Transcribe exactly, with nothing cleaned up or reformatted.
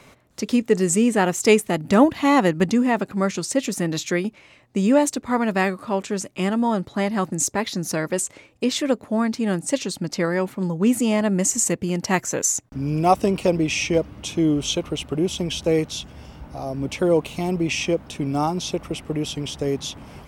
To keep the disease out of states that don't have it but do have a commercial citrus industry, the U S Department of Agriculture's Animal and Plant Health Inspection Service issued a quarantine on citrus material from Louisiana, Mississippi, and Texas. Nothing can be shipped to citrus-producing states. Uh, material can be shipped to non-citrus producing states.